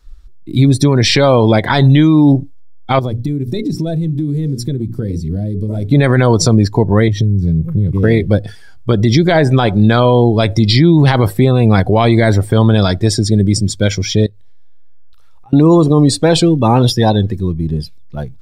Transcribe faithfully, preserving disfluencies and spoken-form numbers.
he was doing a show. Like I knew, I was like, dude, if they just let him do him, it's going to be crazy, right? But like, you never know with some of these corporations and you know, great. Yeah. But but did you guys like know? Like, did you have a feeling like while you guys were filming it, like this is going to be some special shit? I knew it was going to be special, but honestly, I didn't think it would be this. Like,